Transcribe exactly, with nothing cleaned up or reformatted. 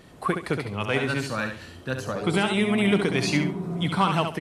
quick cooking, are they? That's right. That's right. Because when you look at this, you you can't help